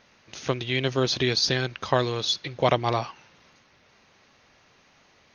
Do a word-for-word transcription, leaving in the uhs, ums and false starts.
from the University of San Carlos in Guatemala.